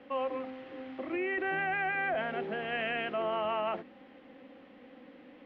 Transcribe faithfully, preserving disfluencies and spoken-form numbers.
Ridere